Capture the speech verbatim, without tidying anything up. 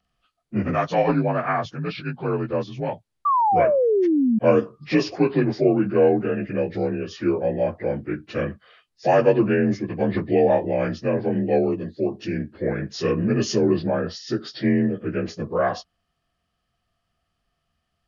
Mm-hmm. And that's all you want to ask. And Michigan clearly does as well. Right. All right. Just quickly before we go, Danny Kanell joining us here on Locked On Big Ten. Five other games with a bunch of blowout lines, none of them lower than fourteen points. Uh, Minnesota's minus sixteen against Nebraska.